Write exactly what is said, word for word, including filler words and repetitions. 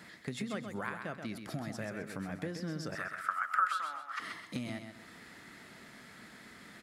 Because you like rack up these points. I have it for my business, I have it for my personal, and